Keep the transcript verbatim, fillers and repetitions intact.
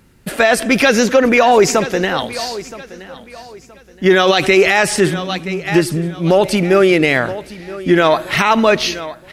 Fest because it's going to be always something else. You know, like they asked this, this multi-millionaire, you know, how much